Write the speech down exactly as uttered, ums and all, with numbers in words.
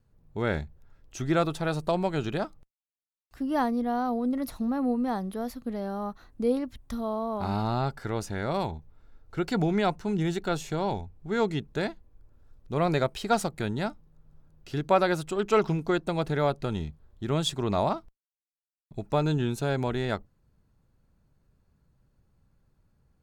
왜? 죽이라도 차려서 떠먹여주랴? 그게 아니라 오늘은 정말 몸이 안 좋아서 그래요. 내일부터. 아, 그러세요? 그렇게 몸이 아프면 니네 집 가서 쉬어. 왜 여기 있대? 너랑 내가 피가 섞였냐? 길바닥에서 쫄쫄 굶고 있던 거 데려왔더니 이런 식으로 나와? 오빠는 윤서의 머리에 약